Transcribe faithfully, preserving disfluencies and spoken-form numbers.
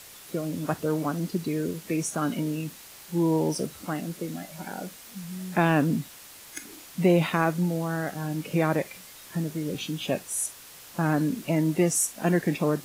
doing what they're wanting to do based on any rules or plans they might have. Mm-hmm. Um, they have more um, chaotic kind of relationships. Um, and this under-controller